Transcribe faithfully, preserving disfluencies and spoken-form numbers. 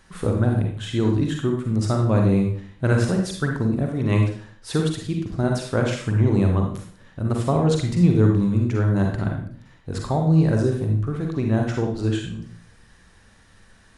Photomatics shield each group from the sun by day, and a slight sprinkling every night serves to keep the plants fresh for nearly a month, and the flowers continue their blooming during that time, as calmly as if in perfectly natural position.